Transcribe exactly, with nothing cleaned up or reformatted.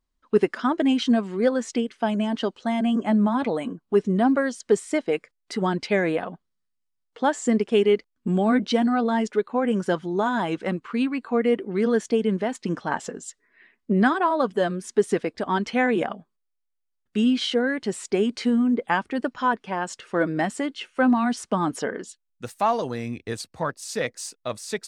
with a combination of real estate financial planning and modeling with numbers specific to Ontario, plus syndicated more generalized recordings of live and pre-recorded real estate investing classes, not all of them specific to Ontario. Be sure to stay tuned after the podcast for a message from our sponsors. The following is part six of six